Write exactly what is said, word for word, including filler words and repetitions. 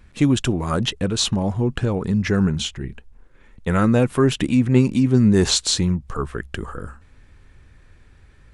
He was to lodge at a small hotel in Jermyn Street, and on that first evening even this seemed perfect to her.